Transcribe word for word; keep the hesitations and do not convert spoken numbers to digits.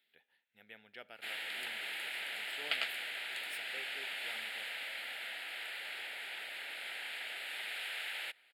Ne abbiamo già parlato a lungo di questa canzone, sapete quanto